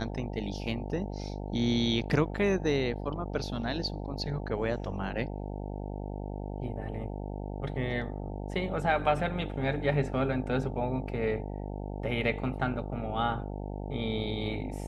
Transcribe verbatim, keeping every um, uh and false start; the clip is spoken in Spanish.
bastante inteligente y creo que de forma personal es un consejo que voy a tomar, ¿eh? Y dale, porque sí, o sea, va a ser mi primer viaje solo, entonces supongo que te iré contando cómo va y